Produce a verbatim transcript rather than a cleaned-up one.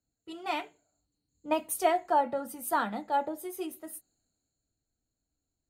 പിന്നെ next kurtosis ആണ്. Kurtosis is the